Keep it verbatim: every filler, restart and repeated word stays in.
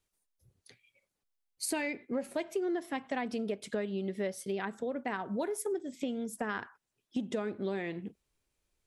So reflecting on the fact that I didn't get to go to university, I thought about what are some of the things that you don't learn